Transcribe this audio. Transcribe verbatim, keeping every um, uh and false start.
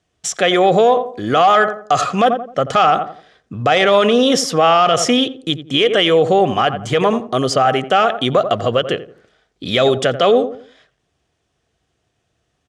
स्कयोः Lord Ahmed तथा बैरोनीस्वारसी इत्येतयोः माध्यमम् अनुसारिता इव अभवत्, यौ च तौ